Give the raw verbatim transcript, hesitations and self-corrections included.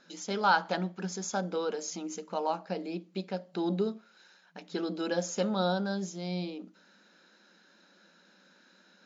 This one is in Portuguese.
sei lá, até no processador, assim, você coloca ali, pica tudo, aquilo dura semanas e...